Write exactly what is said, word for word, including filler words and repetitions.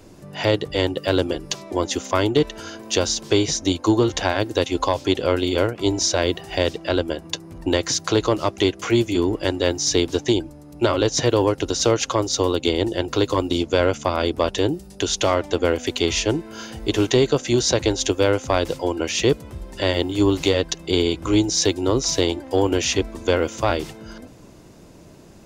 head and element. Once you find it, just paste the Google tag that you copied earlier inside head element. Next, click on Update Preview and then save the theme. Now let's head over to the Search Console again and click on the Verify button to start the verification. It will take a few seconds to verify the ownership, and you will get a green signal saying ownership verified.